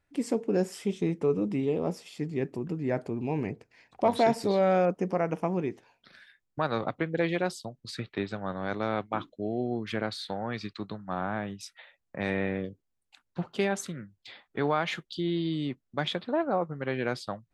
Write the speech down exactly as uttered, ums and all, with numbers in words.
Que se eu pudesse assistir todo dia, eu assistiria todo dia, a todo momento. Qual Com foi a certeza. sua temporada favorita? Mano, a primeira geração, com certeza, mano. Ela marcou gerações e tudo mais. É, porque, assim, eu acho que bastante legal a primeira geração.